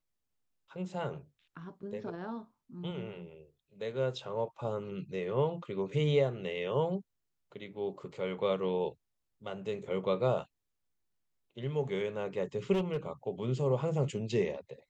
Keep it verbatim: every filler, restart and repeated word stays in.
항상 아, 내가 문서요? 음, 음, 음, 내가 작업한 내용, 그리고 회의한 내용, 그리고 그 결과로 만든 결과가 일목요연하게 하여튼 흐름을 갖고 문서로 항상 존재해야 돼.